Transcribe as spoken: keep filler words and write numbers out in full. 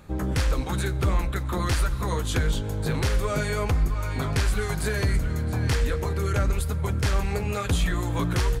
Там будет дом, какой захочешь, где мы вдвоем, но без людей. Я буду рядом с тобой днем и ночью вокруг.